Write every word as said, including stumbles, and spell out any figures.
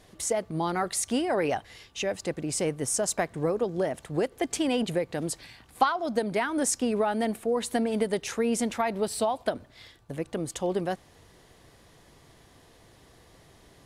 at Monarch Ski Area. Sheriff's deputies say the suspect rode a lift with the teenage victims, followed them down the ski run, then forced them into the trees and tried to assault them. The victims told investigators